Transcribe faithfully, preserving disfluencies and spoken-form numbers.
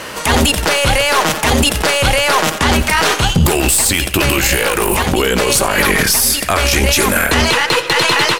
Candy Perreo, Candy Perreo, Golcito do Gero, Buenos Aires, Argentina.